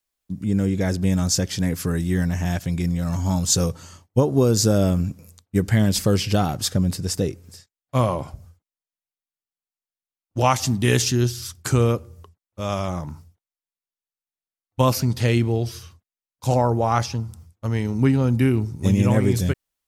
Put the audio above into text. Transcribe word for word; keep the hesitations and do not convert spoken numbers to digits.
you know, you guys being on Section eight for a year and a half and getting your own home. So what was um, your parents' first jobs coming to the States? Oh, washing dishes, cook, um, bussing tables, car washing. I mean, what are you going to do when Any you don't expect?